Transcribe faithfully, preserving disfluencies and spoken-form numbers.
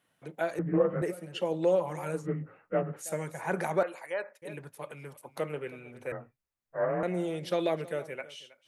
هنبقى الوقت نقفل إن شاء الله، هاروح أنزّل لعبة السمكة، هارجع بقى للحاجات اللي بتف اللي بتفكّرني بالبتاع، يعني إن شاء الله أعمل كده ما تقلقش.